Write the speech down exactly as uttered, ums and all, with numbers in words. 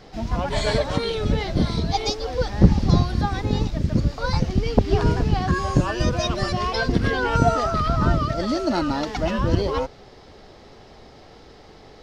And then you put clothes on it. What? And then you And then you